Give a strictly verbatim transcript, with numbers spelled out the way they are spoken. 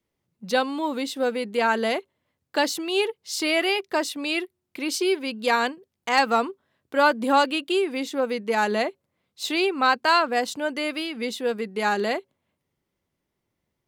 जम्मू विश्वविद्यालय कश्मीर शेर ए कश्मीर कृषि विज्ञान एवं प्रौद्योगिकी विश्वविद्यालय, श्री माता वैष्णो देवी विश्वविद्यालय,